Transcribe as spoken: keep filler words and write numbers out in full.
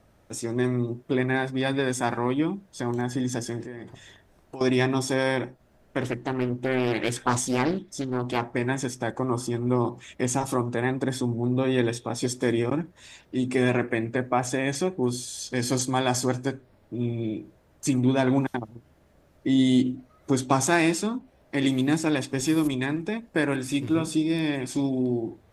en plenas vías de desarrollo, o sea, una civilización que podría no ser perfectamente espacial, sino que apenas está conociendo esa frontera entre su mundo y el espacio exterior, y que de repente pase eso, pues eso es mala suerte, mm, sin duda alguna. Y pues pasa eso, eliminas a la especie dominante, pero el ciclo Ujú. sigue su